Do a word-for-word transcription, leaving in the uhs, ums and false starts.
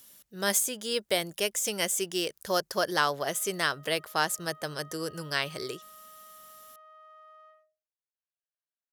ꯃꯁꯤꯒꯤ ꯄꯦꯟꯀꯦꯛꯁꯤꯡ ꯑꯁꯤꯒꯤ ꯊꯣꯠ ꯊꯣꯠ ꯂꯥꯎꯕ ꯑꯁꯤꯅ ꯕ꯭ꯔꯦꯛꯐꯥꯁꯠ ꯃꯇꯝ ꯑꯗꯨ ꯅꯨꯡꯉꯥꯏꯍꯜꯂꯤ꯫